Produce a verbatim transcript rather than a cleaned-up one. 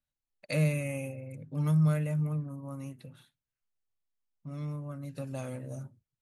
Eh, unos muebles muy, muy bonitos, muy, muy bonitos, la verdad.